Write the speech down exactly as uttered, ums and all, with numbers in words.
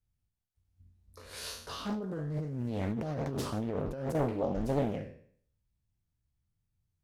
他们的那个年代的朋友，但是在我们这个年